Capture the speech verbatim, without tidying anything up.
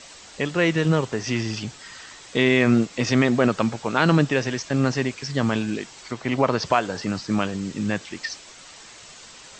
El Rey del Norte, sí, sí, sí. Eh, ese, me- bueno, tampoco, ah, no mentiras, él está en una serie que se llama, el, creo que El Guardaespaldas, si no estoy mal, en, en Netflix.